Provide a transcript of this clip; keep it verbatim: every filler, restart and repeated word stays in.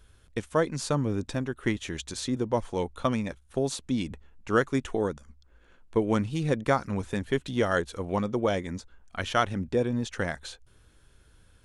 It frightened some of the tender creatures to see the buffalo coming at full speed directly toward them, but when he had gotten within fifty yards of one of the wagons, I shot him dead in his tracks.